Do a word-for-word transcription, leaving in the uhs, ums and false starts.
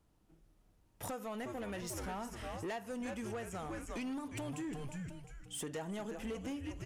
Preuve en est pour le magistrat, la venue du voisin, une main tendue. Ce dernier aurait pu l'aider,